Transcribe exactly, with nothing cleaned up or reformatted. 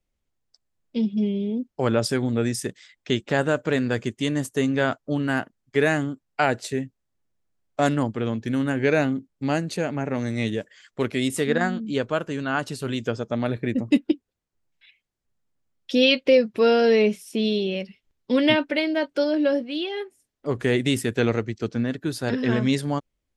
Ujú. O la segunda dice que cada prenda que tienes tenga una gran H. Ah, no, perdón, tiene una gran mancha marrón en ella. Porque dice gran Mm. y aparte hay una H solita, o sea, está mal escrito. ¿Qué te puedo decir? ¿Una prenda todos los días? Ok, dice, te lo repito, tener que usar el Ajá. mismo